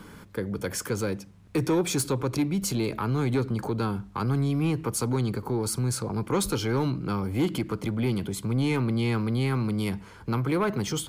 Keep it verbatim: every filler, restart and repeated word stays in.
как бы так сказать, это общество потребителей, оно идет никуда, оно не имеет под собой никакого смысла, мы просто живем в веке потребления, то есть мне, мне, мне, мне, нам плевать на чувство